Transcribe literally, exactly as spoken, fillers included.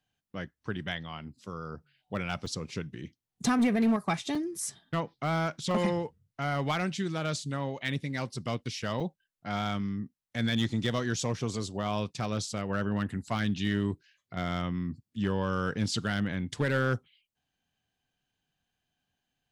like pretty bang on for what an episode should be. Tom, do you have any more questions? No. Uh, so okay. uh, why don't you let us know anything else about the show? Um, and then you can give out your socials as well. Tell us uh, where everyone can find you, um, your Instagram and Twitter.